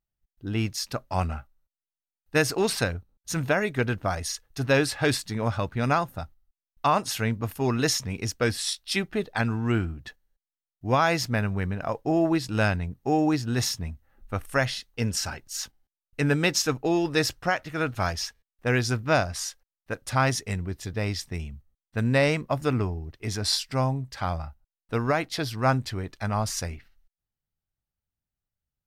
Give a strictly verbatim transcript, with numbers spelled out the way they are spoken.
leads to honour. There's also some very good advice to those hosting or helping on Alpha. Answering before listening is both stupid and rude. Wise men and women are always learning, always listening for fresh insights. In the midst of all this practical advice, there is a verse that ties in with today's theme. The name of the Lord is a strong tower. The righteous run to it and are safe.